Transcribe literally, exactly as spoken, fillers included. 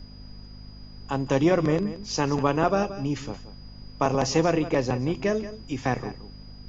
Anteriorment s'anomenava Nifa, per la seva riquesa en níquel i ferro.